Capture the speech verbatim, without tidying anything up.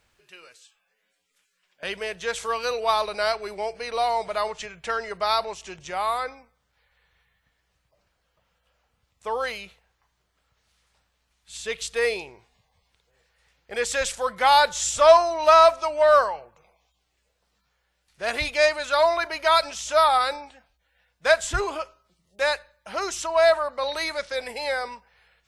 to us. Amen. Just for a little while tonight, we won't be long, but I want you to turn your Bibles to John three sixteen. And it says, "For God so loved the world that he gave his only begotten Son, that, who, that whosoever believeth in him